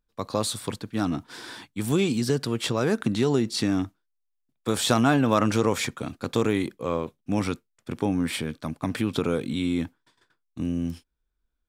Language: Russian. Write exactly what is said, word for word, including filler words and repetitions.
по классу фортепиано. И вы из этого человека делаете профессионального аранжировщика, который э, может при помощи там, компьютера и м,